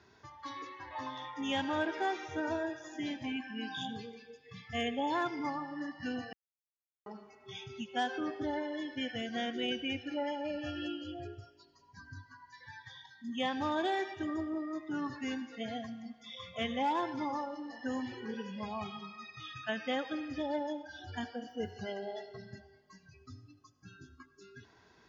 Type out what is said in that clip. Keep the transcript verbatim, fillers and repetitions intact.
Mi amor gozoso se dividió, el amor tu Kita tu breve vename di brei Di amore tu tu vinten El amor tu pulmon Canteu inde a perpetuar